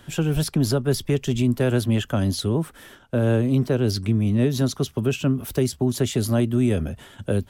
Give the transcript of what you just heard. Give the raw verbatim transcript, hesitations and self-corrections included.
Przede wszystkim zabezpieczyć interes mieszkańców, interes gminy. W związku z powyższym w tej spółce się znajdujemy.